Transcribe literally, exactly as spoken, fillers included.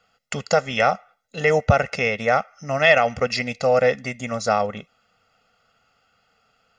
Tuttavia, l'Euparkeria non era un progenitore di dinosauri.